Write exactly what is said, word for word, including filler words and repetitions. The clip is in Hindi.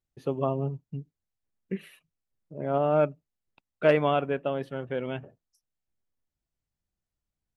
सुबह में। यार, कई मार देता हूँ इसमें फिर मैं।